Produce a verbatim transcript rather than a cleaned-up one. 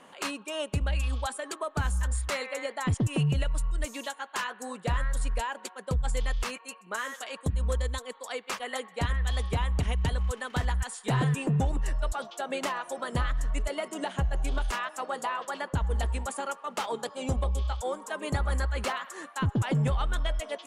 Hindi, di maiiwasan lumabas ang smell. Kaya Dashki, ilabas mo na yun nakatago dyan. To sigar, di pa daw kasi natitikman. Paikutin mo na nang ito ay pigalagyan. Palagyan, kahit alam ko na malakas yan. King boom, kapag kami na kumana, detalyado lahat at di makakawala. Wala tapon, lagi masarap ang baon. At ngayong bagong taon, kami naman nataya. Takpan nyo ang mga negative